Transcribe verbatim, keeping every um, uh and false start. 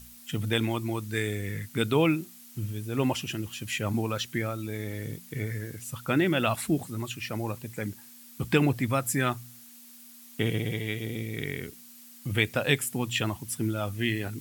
יש הבדל מאוד מאוד גדול, וזה לא משהו שאני חושב שאמור להשפיע על שחקנים, אלא הפוך, זה משהו שאמור לתת להם יותר מוטיבציה, ואת האקסטרות שאנחנו צריכים להביא